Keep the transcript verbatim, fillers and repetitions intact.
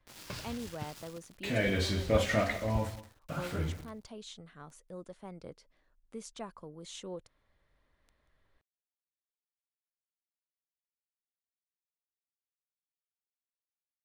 Anywhere there was a beautiful okay, this is bus track of Baffin. Or plantation house ill-defended, this jackal was short.